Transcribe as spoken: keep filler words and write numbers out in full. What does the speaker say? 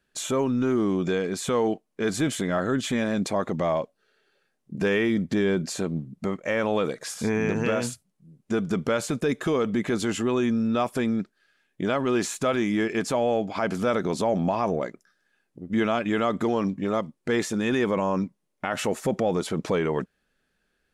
so new that so it's interesting. I heard Shanahan talk about they did some analytics, mm-hmm. the best, the the best that they could, because there's really nothing. You're not really studying. It's all hypothetical. It's all modeling. You're not. You're not going. You're not basing any of it on actual football that's been played over.